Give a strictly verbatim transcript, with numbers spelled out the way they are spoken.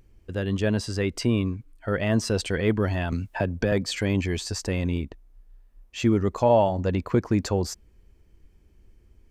that in Genesis eighteen, her ancestor Abraham had begged strangers to stay and eat. She would recall that he quickly told